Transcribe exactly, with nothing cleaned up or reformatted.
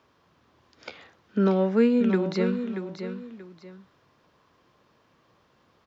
новые люди